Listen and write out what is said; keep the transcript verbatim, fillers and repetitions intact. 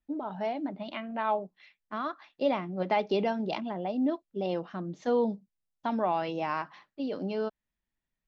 bún bò Huế mình hay ăn đâu. Đó, ý là người ta chỉ đơn giản là lấy nước lèo hầm xương, xong rồi à, ví dụ như